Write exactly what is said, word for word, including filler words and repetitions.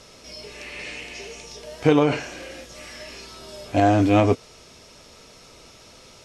pillow and another